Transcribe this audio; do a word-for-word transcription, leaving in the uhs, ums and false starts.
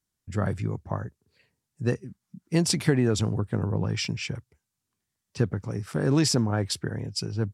drive you apart. The insecurity doesn't work in a relationship, typically, for, at least in my experiences. It